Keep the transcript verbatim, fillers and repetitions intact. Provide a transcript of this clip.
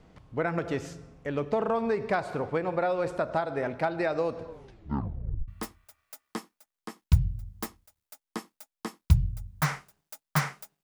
Buenas noches. El doctor Rodney Castro fue nombrado esta tarde alcalde ad hoc